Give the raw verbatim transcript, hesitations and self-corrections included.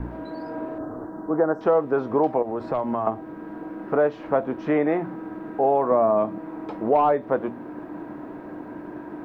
We're going to serve this grouper with some uh, fresh fettuccine or uh, white fettuccine.